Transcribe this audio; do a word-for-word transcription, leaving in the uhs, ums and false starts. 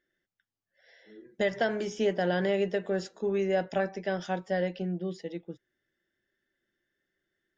Bertan bizi eta lan egiteko eskubidea praktikan jartzearekin du zerikusia.